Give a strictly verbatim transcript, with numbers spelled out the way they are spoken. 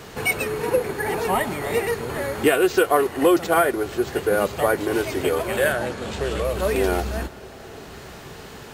Behind me, right? Yeah, this uh, our low tide was just about five minutes ago. Yeah, it's been pretty low. Yeah.